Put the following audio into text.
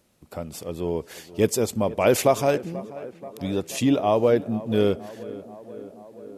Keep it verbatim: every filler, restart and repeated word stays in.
kannst. Also jetzt erstmal Ball flach halten, wie gesagt, viel arbeiten, eine